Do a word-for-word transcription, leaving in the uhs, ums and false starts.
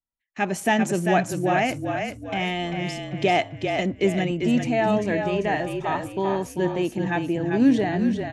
have a sense have a of sense what's of what, what, what and, and get, get as many details, details or data as possible so that they can have the illusion